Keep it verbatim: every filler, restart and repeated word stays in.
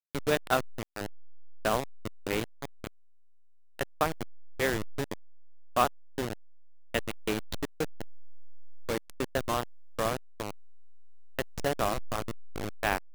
He went up to her, fell away from her, and finally very soon got to her, and the cage to put them, hoisted them on his broad shoulder, and set off on his way back.